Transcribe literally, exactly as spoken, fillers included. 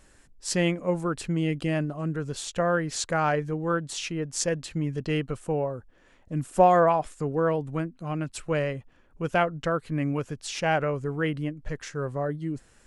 saying over to me again under the starry sky the words she had said to me the day before, and far off the world went on its way, without darkening with its shadow the radiant picture of our youth.